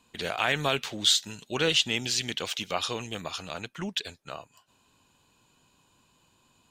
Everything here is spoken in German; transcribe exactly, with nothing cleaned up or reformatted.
Wieder einmal pusten oder ich nehme Sie mit auf die Wache und wir machen eine Blutentnahme.